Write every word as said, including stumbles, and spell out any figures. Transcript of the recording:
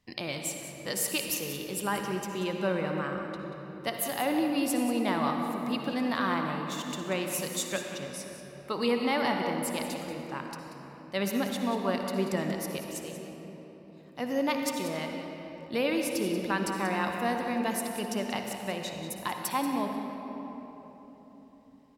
is that Skipsea is likely to be a burial mound. That's the only reason we know of for people in the Iron Age to raise such structures, but we have no evidence yet to prove that. There is much more work to be done at Skipsea. Over the next year, Leary's team plan to carry out further investigative excavations at ten more